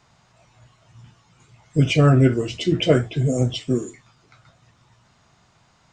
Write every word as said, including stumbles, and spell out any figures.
The tourniquet was too tight to unscrew.